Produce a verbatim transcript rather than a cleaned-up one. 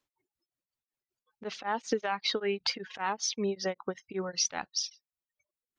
The fast is actually to fast music with fewer steps.